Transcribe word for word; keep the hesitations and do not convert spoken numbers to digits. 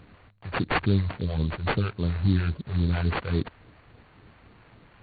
to keep school forms, and certainly here in the United States.